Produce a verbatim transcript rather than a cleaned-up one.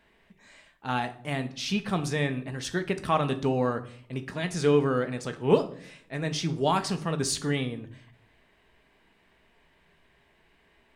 Uh, and she comes in, and her skirt gets caught on the door, and he glances over, and it's like, whoa! And then she walks in front of the screen,